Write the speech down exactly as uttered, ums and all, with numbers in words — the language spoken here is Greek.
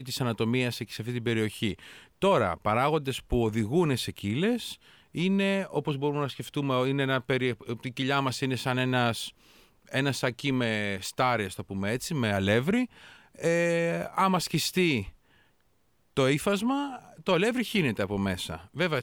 της ανατομίας εκεί σε αυτή την περιοχή. Τώρα, παράγοντες που οδηγούν σε κύλες είναι, όπως μπορούμε να σκεφτούμε, είναι ένα περι... η κοιλιά μας είναι σαν ένας, ένα σακί με στάρι, ας το πούμε έτσι, με αλεύρι. Ε, άμα σκιστεί το ύφασμα, το αλεύρι χύνεται από μέσα. Βέβαια,